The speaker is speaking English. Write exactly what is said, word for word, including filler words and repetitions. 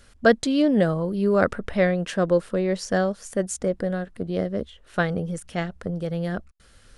"But do you know you are preparing trouble for yourself?" said Stepan Arkadyevitch, finding his cap and getting up.